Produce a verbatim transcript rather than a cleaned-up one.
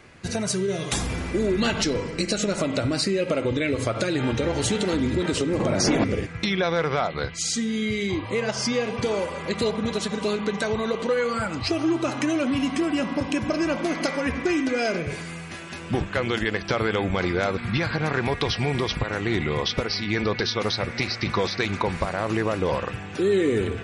Están asegurados. Uh, macho, esta zona fantasma es ideal para contener a los fatales, montarrojos y otros delincuentes sonoros para siempre. ¿Y la verdad? Sí, era cierto. Estos documentos secretos del Pentágono lo prueban. George Lucas creó los midichlorians porque perdió la apuesta con Spielberg. Buscando el bienestar de la humanidad, viajan a remotos mundos paralelos, persiguiendo tesoros artísticos de incomparable valor. Eh,